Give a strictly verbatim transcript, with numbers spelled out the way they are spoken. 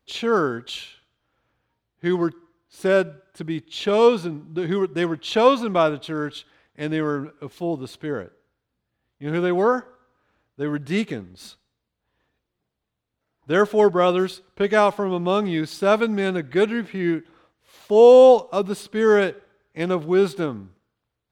church who were said to be chosen, who were, they were chosen by the church, and they were full of the Spirit. You know who they were? They were deacons. Therefore, brothers, pick out from among you seven men of good repute, full of the Spirit and of wisdom.